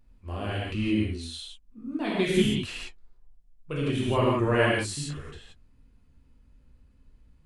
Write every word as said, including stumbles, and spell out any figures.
My idea is magnifique, but it is one grand secret.